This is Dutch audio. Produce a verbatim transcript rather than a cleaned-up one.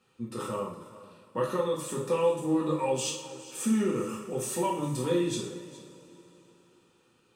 te gaan. Maar kan het vertaald worden als vurig of vlammend wezen?